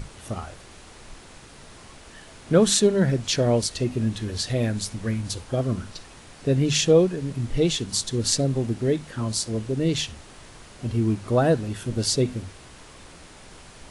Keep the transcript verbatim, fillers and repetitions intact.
five. No sooner had Charles taken into his hands the reins of government than he showed an impatience to assemble the great council of the nation, and he would gladly, for the sake of